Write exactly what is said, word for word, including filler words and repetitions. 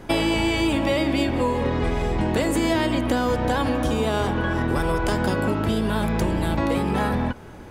Baby boo, penzi halitaotamkia, wanaotaka kupima tunapenda.